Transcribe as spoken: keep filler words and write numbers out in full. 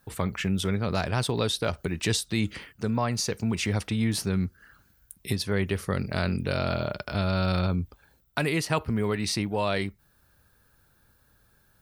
functions or anything like that. It has all those stuff, but it just the the mindset from which you have to use them is very different, and uh, um, and it is helping me already see why